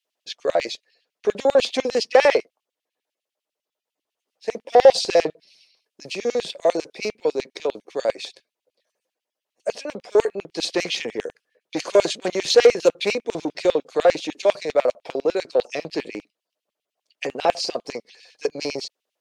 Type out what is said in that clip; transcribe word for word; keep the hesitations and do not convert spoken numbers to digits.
Christ perdures to this day. Saint Paul said, the Jews are the people that killed Christ. That's an important distinction here, because when you say the people who killed Christ, you're talking about a political entity and not something that means